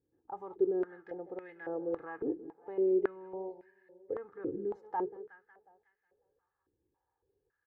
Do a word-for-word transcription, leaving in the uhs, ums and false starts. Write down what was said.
Afortunadamente no probé nada muy raro, pero por ejemplo los tacos